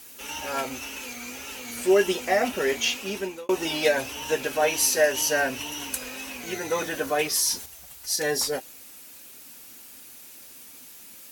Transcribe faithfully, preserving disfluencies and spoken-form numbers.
um, for the amperage, even though the uh, the device says um, even though the device says uh,